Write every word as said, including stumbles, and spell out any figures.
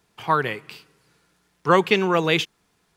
heartache, broken relationships,